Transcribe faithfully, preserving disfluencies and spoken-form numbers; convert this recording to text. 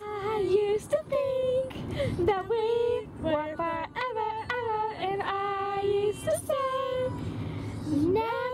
I used to think that we were forever, ever, and I used to say never.